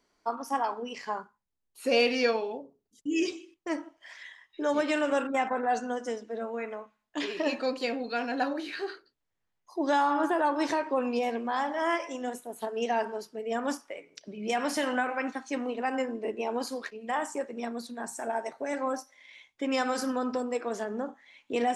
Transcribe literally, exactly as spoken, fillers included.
Vamos a la ouija. ¿Serio? Sí. Luego yo no dormía por las noches, pero bueno. ¿Y, y con quién jugaban a la ouija? Jugábamos a la ouija con mi hermana y nuestras amigas. Nos veníamos, vivíamos en una urbanización muy grande donde teníamos un gimnasio, teníamos una sala de juegos, teníamos un montón de cosas, ¿no? Y en las